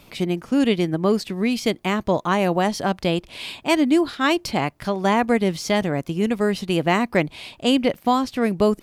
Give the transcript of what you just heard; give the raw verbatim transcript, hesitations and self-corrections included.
included in the most recent Apple iOS update, and a new high-tech collaborative center at the University of Akron aimed at fostering both